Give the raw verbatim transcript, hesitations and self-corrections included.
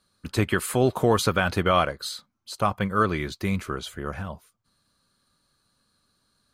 Take your full course of antibiotics. Stopping early is dangerous for your health.